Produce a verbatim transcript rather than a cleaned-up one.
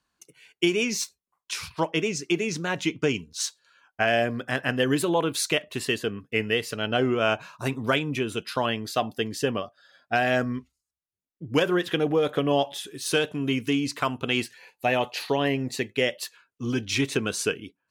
it is it is it is magic beans. Um, and, and there is a lot of skepticism in this, and I know uh, I think Rangers are trying something similar. Um, whether it's going to work or not, certainly these companies, they are trying to get legitimacy